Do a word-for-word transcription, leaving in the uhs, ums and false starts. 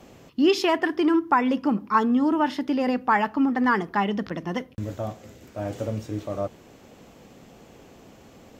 ഈ ക്ഷേത്രത്തിനും പള്ളിക്കും അഞ്ഞൂറ് വർഷത്തിലേറെ പഴക്കമുണ്ടെന്നാണ് കരുതപ്പെടുന്നത്.